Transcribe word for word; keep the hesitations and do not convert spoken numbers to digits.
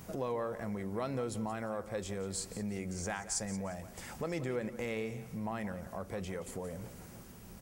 lower, and we run those minor arpeggios in the exact same way. Let me do an A minor arpeggio for you.